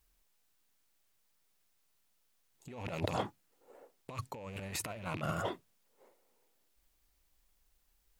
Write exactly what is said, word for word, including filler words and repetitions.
Johdanto. Pakko-oireista elämää.